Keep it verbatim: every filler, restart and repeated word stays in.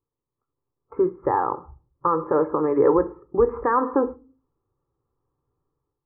to sell on social media, which which sounds so